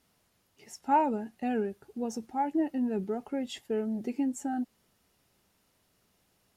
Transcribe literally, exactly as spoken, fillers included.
His father, Eric, was a partner in the brokerage firm Dickinson.